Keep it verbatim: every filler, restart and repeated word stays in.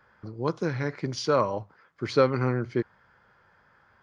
What the heck can sell for seven hundred fifty?